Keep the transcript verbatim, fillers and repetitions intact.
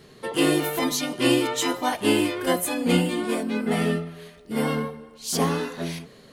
一封信，一句话，一个字，你也没留下。